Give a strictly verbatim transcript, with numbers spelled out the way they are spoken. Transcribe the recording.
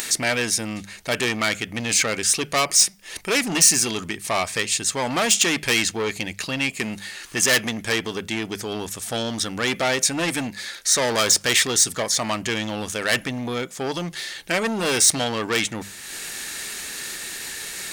matters, and they do make administrative slip-ups. But even this is a little bit far-fetched as well. Most G Ps work in a clinic, and there's admin people that deal with all of the forms and rebates, and even solo specialists have got someone doing all of their admin work for them. Now, in the smaller regional